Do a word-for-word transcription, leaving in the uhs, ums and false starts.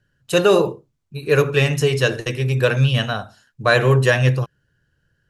चलो एरोप्लेन से ही चलते हैं, क्योंकि गर्मी है ना, बाय रोड जाएंगे तो